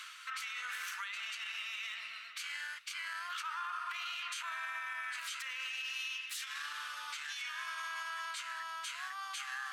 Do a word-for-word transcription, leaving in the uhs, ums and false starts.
Dear friend, happy birthday to you.